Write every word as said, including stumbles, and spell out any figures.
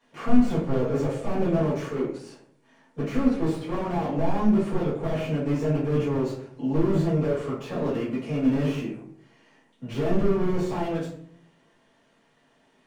principle is a fundamental truth. The truth was thrown out long before the question of these individuals losing their fertility became an issue. Gender reassignments